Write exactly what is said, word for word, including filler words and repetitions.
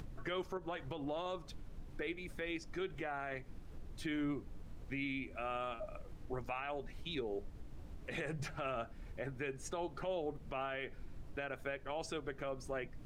go from like beloved babyface good guy to the uh, reviled heel, and uh, and then Stone Cold by that effect also becomes like